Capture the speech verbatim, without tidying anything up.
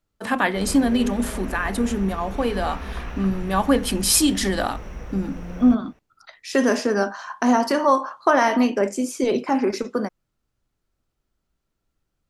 他把人性的那种复杂，就是描绘的，嗯，描绘的挺细致的，嗯嗯，是的，是的。哎呀，最后后来那个机器一开始是不能。